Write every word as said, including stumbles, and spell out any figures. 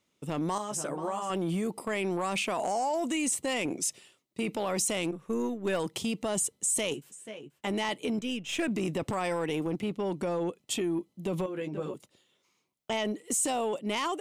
Hamas, Hamas, Iran, Ukraine, Russia, all these things. People are saying, who will keep us safe? Safe. And that indeed should be the priority when people go to the voting booth. And so now